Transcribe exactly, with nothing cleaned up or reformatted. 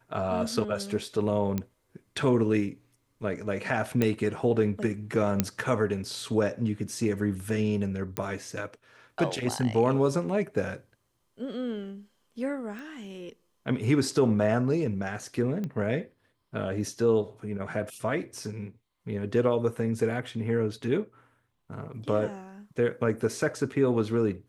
uh, mm-hmm. Sylvester Stallone, totally like like half naked, holding big guns, covered in sweat, and you could see every vein in their bicep. But oh Jason my. Bourne wasn't like that. Mm-mm. You're right. I mean, he was still manly and masculine, right? Uh, he still, you know, had fights and, you know, did all the things that action heroes do. Uh, but yeah. there, like the sex appeal was really